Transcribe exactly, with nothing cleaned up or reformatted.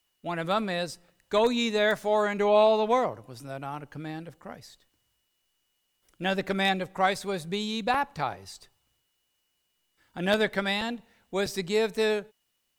One of them is, go ye therefore into all the world. Was that not a command of Christ? Another command of Christ was, be ye baptized. Another command was to give to